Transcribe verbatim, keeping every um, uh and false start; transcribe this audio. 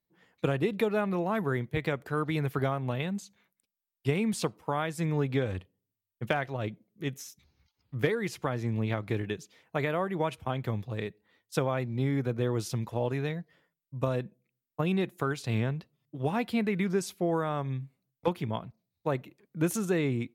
But I did go down to the library and pick up Kirby and the Forgotten Lands. Game surprisingly good. In fact, like, it's very surprisingly how good it is. Like, I'd already watched Pinecone play it, so I knew that there was some quality there. But playing it firsthand, why can't they do this for um, Pokemon? Like, this is a